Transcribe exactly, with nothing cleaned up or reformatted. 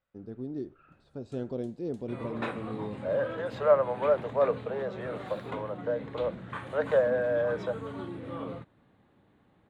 Quindi sei ancora in tempo a riprenderlo. Eh, io se l'avevo volendo qua l'ho preso, io ho fatto una tag, però non è che... Se...